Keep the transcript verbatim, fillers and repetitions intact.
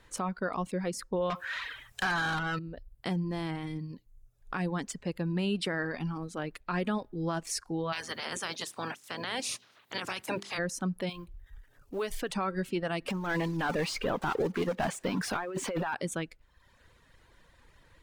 soccer all through high school. Um, and then I went to pick a major and I was like, I don't love school as it is. I just want to finish. And if I compare something with photography that I can learn another skill, that will be the best thing. So I would say that is like